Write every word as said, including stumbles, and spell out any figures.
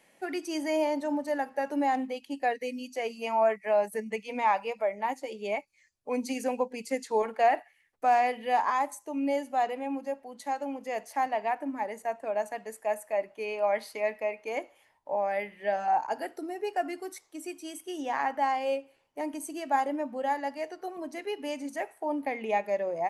छोटी चीजें हैं जो मुझे लगता है तुम्हें अनदेखी कर देनी चाहिए और अ, जिंदगी में आगे बढ़ना चाहिए, उन चीजों को पीछे छोड़कर। पर आज तुमने इस बारे में मुझे पूछा तो मुझे अच्छा लगा तुम्हारे साथ थोड़ा सा डिस्कस करके और शेयर करके। और अ, अगर तुम्हें भी कभी कुछ किसी चीज की याद आए या किसी के बारे में बुरा लगे तो तुम मुझे भी बेझिझक फोन कर लिया करो यार।